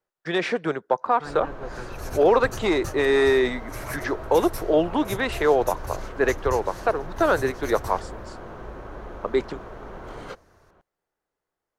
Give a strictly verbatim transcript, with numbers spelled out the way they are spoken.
güneşe dönüp bakarsa oradaki e, gücü alıp olduğu gibi şeye odaklar, direktöre odaklar ve muhtemelen direktörü yakarsınız. Belki